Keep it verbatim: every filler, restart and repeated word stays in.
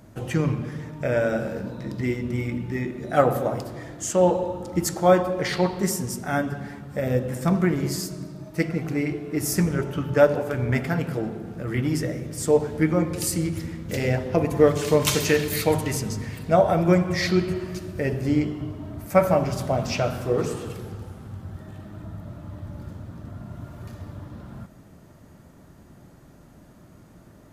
tune uh, the, the, the Aeroflight. So it's quite a short distance, and uh, the thumb release technically is similar to that of a mechanical release aid. So we're going to see uh, how it works from such a short distance. Now I'm going to shoot uh, the five hundred spine shot first.